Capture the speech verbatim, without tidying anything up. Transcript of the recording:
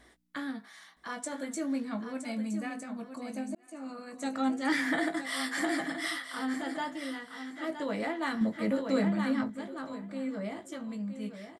À, à, cho tới trường mình học môn này mình giao cho một cô chăm sóc cho cho con ra. À, thật ra thì là hai tuổi á là một cái độ tuổi mà đi học rất là ok rồi á. Trường mình thì